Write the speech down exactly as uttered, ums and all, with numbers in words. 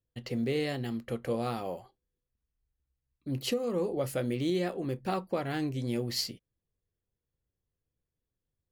wanatembea na mtoto wao. Mchoro wa familia umepakwa rangi nyeusi.